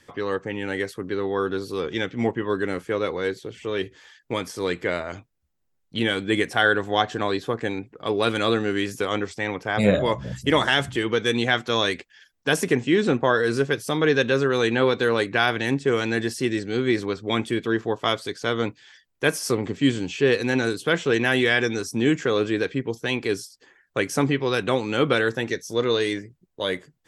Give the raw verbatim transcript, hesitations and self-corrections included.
popular opinion, I guess would be the word, is uh, you know, more people are going to feel that way, especially once like uh you know, they get tired of watching all these fucking eleven other movies to understand what's happening. Yeah, well, you don't have to, but then you have to like, that's the confusing part, is if it's somebody that doesn't really know what they're like diving into and they just see these movies with one, two, three, four, five, six, seven, that's some confusing shit. And then especially now you add in this new trilogy that people think is like, some people that don't know better think it's literally like